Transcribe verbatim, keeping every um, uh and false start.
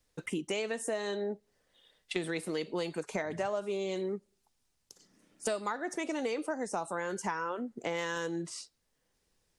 Pete Davidson. She was recently linked with Cara Delevingne. So Margaret's making a name for herself around town, and